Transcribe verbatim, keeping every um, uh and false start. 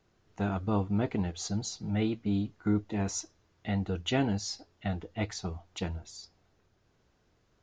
The above mechanisms may be grouped as endogenous and exogenous.